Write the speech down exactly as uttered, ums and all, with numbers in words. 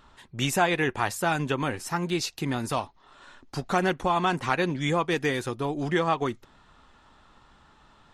미사일을 발사한 점을 상기시키면서 북한을 포함한 다른 위협에 대해서도 우려하고 있다.